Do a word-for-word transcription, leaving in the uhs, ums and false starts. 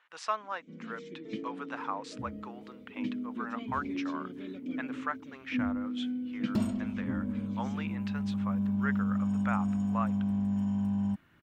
The sunlight dripped over the house like golden paint over an art jar, and the freckling shadows here and there only intensified the rigor of the bath light.